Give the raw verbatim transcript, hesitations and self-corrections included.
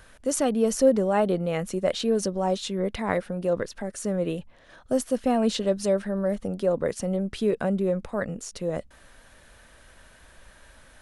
This idea so delighted Nancy that she was obliged to retire from Gilbert's proximity, lest the family should observe her mirth in Gilbert's and impute undue importance to it.